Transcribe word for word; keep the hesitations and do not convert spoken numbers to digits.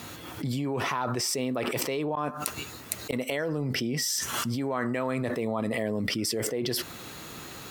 you have the same, like if they want an heirloom piece, you are knowing that they want an heirloom piece, or if they just